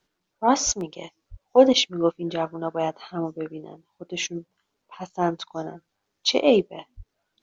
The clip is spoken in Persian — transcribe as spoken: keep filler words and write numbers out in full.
راست میگه. خودش میگفت این جوونا باید همو ببینن، خودشون پسند کنن. چه عیبه؟